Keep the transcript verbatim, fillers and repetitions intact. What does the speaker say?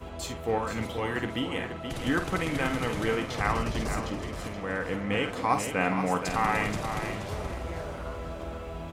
to, for an employer to be in. You're putting them in a really challenging situation where it may cost them more time